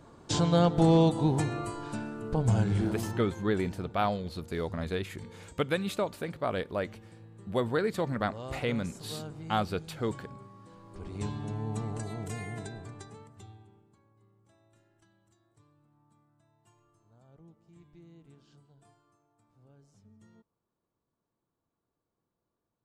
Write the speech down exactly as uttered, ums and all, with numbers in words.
This goes really into the bowels of the organization. But then you start to think about it, like, we're really talking about payments as a token.